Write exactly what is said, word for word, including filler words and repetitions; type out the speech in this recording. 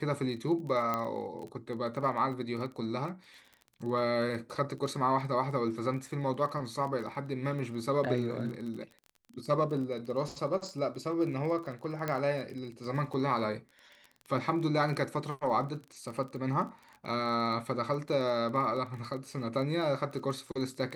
كده في اليوتيوب، آه، وكنت بتابع معاه الفيديوهات كلها، وخدت الكورس معاه واحدة واحدة والتزمت فيه. الموضوع كان صعب إلى حد ما، مش بسبب ال... ايوه، ايوه. ال... ال... بسبب الدراسة بس، لا، بسبب إن هو كان كل حاجة عليا، الالتزامات كلها عليا. فالحمد لله يعني، كانت فترة وعدت استفدت منها. آه فدخلت، آه، بقى لما دخلت سنة تانية، خدت كورس فول ستاك